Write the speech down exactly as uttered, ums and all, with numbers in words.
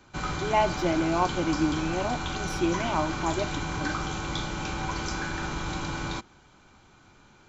Legge le opere di Omero insieme a Ottavia Piccola.